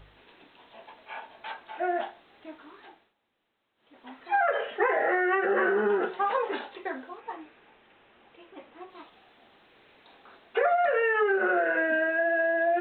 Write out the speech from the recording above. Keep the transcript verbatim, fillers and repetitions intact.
They're gone. They're all gone. Thomas, they're gone. Dang it, bye-bye.